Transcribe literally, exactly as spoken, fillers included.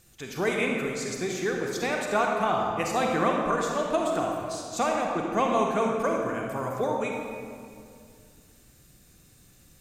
To trade increases this year with Stamps dot com. It's like your own personal post office. Sign up with promo code PROGRAM for a four-week...